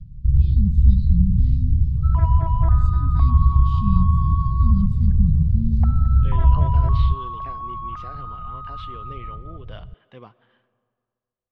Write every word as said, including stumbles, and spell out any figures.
对，然后它是你看，你你想想嘛，然后它是有内容物的，对吧？